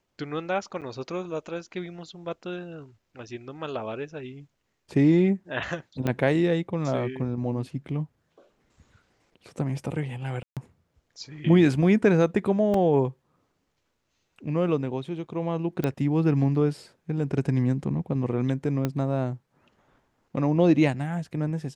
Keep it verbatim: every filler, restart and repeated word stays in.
¿Tú no andabas con nosotros la otra vez que vimos un vato de- haciendo malabares ahí? Sí, en la calle ahí con la, con Sí, el monociclo. Eso también está re bien, la verdad. Muy, sí. es muy interesante cómo uno de los negocios, yo creo, más lucrativos del mundo es el entretenimiento, ¿no? Cuando realmente no es nada. Bueno, uno diría, nah, es que no es necesario.